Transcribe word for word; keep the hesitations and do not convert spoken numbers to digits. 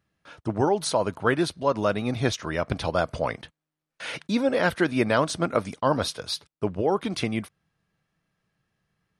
The world saw the greatest bloodletting in history up until that point. Even after the announcement of the armistice, the war continued.